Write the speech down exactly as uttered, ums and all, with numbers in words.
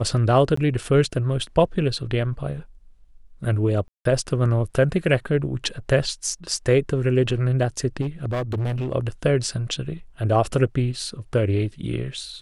was undoubtedly the first and most populous of the empire, and we are possessed of an authentic record which attests the state of religion in that city about the middle of the third century and after a peace of thirty-eight years.